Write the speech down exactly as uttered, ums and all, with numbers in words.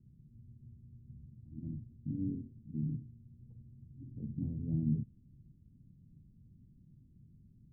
Smooth the